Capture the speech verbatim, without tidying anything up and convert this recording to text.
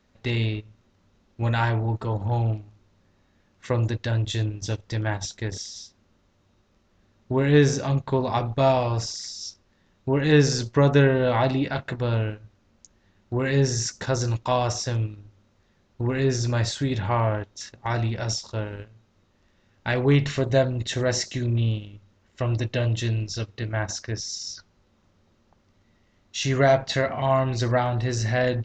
day when I will go home from the dungeons of Damascus. Where is Uncle Abbas? Where is Brother Ali Akbar? Where is Cousin Qasim? Where is my sweetheart Ali Asghar? I wait for them to rescue me from the dungeons of Damascus. She wrapped her arms around his head